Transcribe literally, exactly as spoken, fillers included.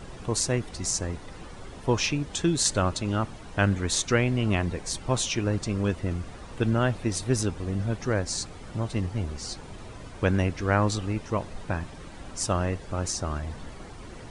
for safety's sake, for she too starting up, and restraining and expostulating with him, the knife is visible in her dress, not in his, when they drowsily drop back, side by side.